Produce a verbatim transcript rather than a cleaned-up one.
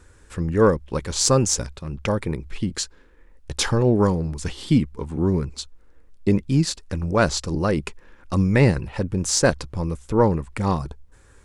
From Europe, like a sunset on darkening peaks, eternal Rome was a heap of ruins. In east and west alike, a man had been set upon the throne of God.